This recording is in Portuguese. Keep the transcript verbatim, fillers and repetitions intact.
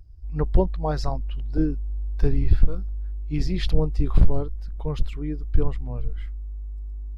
No ponto mais alto de Tarifa existe um antigo forte construído pelos mouros.